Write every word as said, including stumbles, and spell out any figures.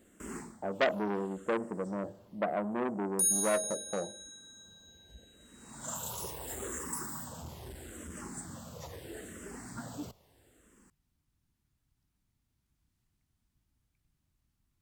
I doubt they will return to the nest, but I know they will be well cared for.